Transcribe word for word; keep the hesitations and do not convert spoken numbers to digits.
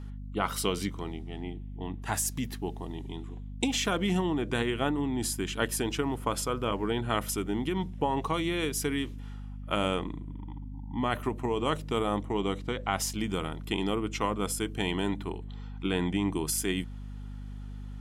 یخسازی کنیم، یعنی اون تثبیت بکنیم این رو. این شبیه اونه، دقیقاً اون نیستش. اکسنچر مفصل درباره این حرف زده، میگه بانک‌ها یه سری ماکرو پروداکت دارن، پروداکت‌های اصلی دارن که اینا رو به چهار دسته پیمنت و لندینگ و سیو